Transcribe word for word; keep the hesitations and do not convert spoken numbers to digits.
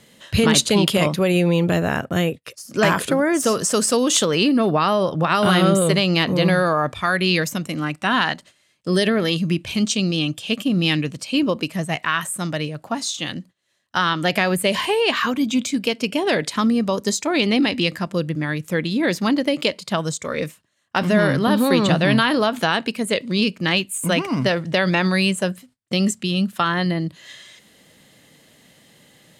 Pinched and kicked. What do you mean by that? Like, like afterwards? So so socially, you know, while while oh. I'm sitting at dinner or a party or something like that, literally he'd be pinching me and kicking me under the table because I asked somebody a question. Um, like I would say, hey, how did you two get together? Tell me about the story. And they might be a couple who'd been married thirty years. When do they get to tell the story of, of their mm-hmm, love mm-hmm, for each other? Mm-hmm. And I love that because it reignites like mm-hmm. the, their memories of things being fun. And